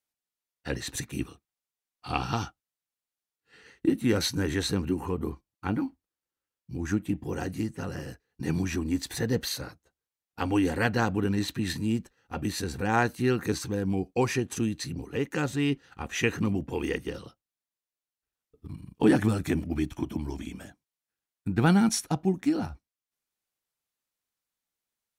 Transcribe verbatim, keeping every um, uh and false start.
Alice přikývl. Aha. Je ti jasné, že jsem v důchodu? Ano. Můžu ti poradit, ale nemůžu nic předepsat. A moje rada bude nejspíš znít, aby se zvrátil ke svému ošetřujícímu lékaři a všechno mu pověděl. O jak velkém úbytku tu mluvíme? Dvanáct a půl kila.